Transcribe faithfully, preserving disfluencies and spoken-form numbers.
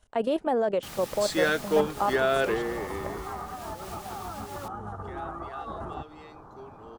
I gave my luggage to a porter. Si a confiare.